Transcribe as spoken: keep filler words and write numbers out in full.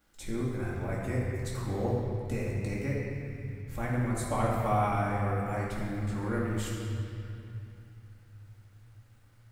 too, and I like it. It's cool. Dig, dig it. Find them on Spotify or iTunes or wherever you